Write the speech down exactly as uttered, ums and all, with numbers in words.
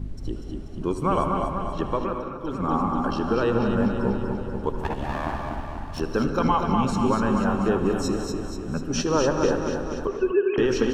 Doznala, že Pavla Trnku zná a že byla jeho milenkou. Potvrdila, že Trnka má u ní schované nějaké věci. Netušila jaké, protože je